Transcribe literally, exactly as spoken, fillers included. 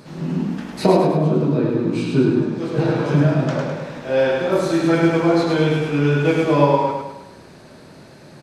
Co ty może tutaj już Teraz zainteresowaliśmy tylko